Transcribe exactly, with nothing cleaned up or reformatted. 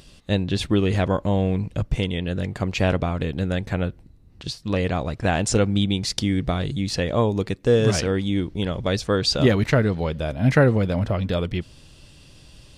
and just really have our own opinion and then come chat about it and then kind of just lay it out like that instead of me being skewed by you say, oh, look at this, right. or you, you know, vice versa. Yeah, we try to avoid that. And I try to avoid that when talking to other people.